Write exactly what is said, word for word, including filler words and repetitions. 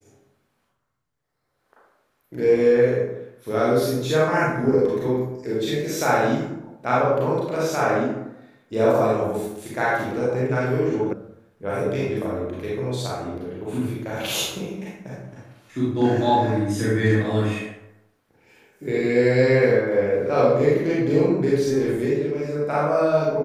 É, foi lá eu senti amargura, porque eu, eu tinha que sair, estava pronto para sair, e aí eu falei, não, vou ficar aqui para terminar de ver o jogo. Eu arrependi, falei, por que, que eu não saí? Por que eu fui ficar aqui? Chutou um copo de cerveja longe. É, é, não, meio que bebeu um bebo de cerveja, mas eu tava